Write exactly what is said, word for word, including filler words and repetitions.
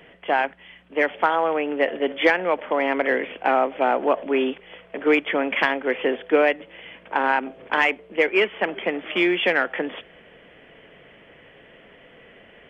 Uh, they're following the, the general parameters of uh, what we agreed to in Congress is good. Um, I there is some confusion or concern